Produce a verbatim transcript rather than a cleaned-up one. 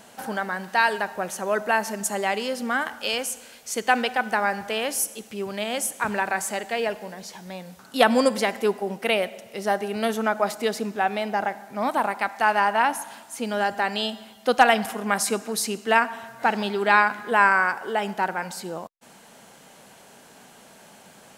fonamental de qualsevol pla de sensellarisme és ser també capdavanters i pioners amb la recerca i el coneixement. I amb un objectiu concret, és a dir, no és una qüestió simplement de recaptar dades, sinó de tenir tota la informació possible per millorar la intervenció.